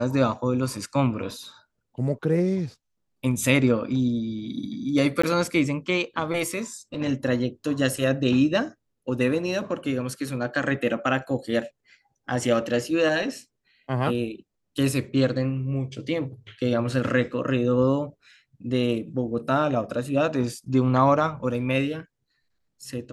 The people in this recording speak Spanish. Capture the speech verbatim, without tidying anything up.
debajo de los escombros. ¿Cómo crees? En serio. Y, y hay personas que dicen que a veces en el trayecto, ya sea de ida o de venida, porque digamos que es una carretera para coger hacia otras ciudades, Ajá. eh, que se pierden mucho tiempo. Que digamos el recorrido de Bogotá a la otra ciudad es de una hora, hora y media. Se